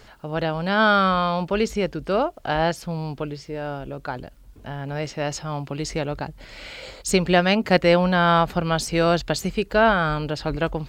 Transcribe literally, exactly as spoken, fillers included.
A veure, una, un policia tutor és un policia local, eh, no deixa de ser un policia local. Simplement que té una formació específica en resoldre conflictes